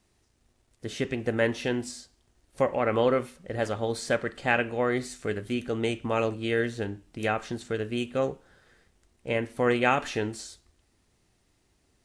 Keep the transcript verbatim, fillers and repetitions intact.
The shipping dimensions for automotive, it has a whole separate categories for the vehicle make, model, years, and the options for the vehicle. And for the options,